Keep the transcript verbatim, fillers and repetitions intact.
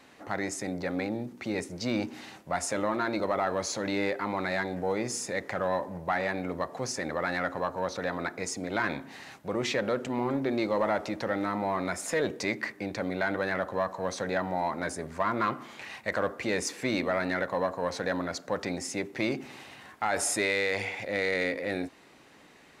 Paris Saint-Germain, P S G, Barcelona ni gobara go solie amona Young Boys, ekaro Bayern Leverkusen, baranyala ko bako solie amona A C Milan. Borussia Dortmund ni gobara Tottenham na Celtic, Inter Milan baranyala ko bako solie amona na Zevana, ekaro P S V baranyala ko bako solie amona Sporting C P, as eh,